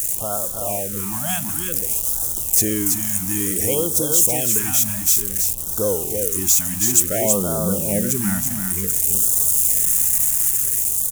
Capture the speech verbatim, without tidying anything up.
by, by memorandum to the Heritage Foundation's goal is to reduce poverty among average American.